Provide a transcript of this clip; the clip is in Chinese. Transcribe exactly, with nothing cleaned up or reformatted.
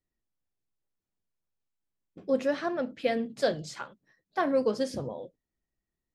我觉得他们偏正常，但如果是什么